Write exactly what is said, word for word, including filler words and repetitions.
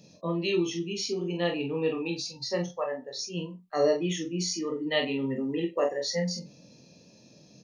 on diu judici ordinari número mil cinc-cents quaranta-cinc, ha de dir judici ordinari número mil quatre-cents cinquanta.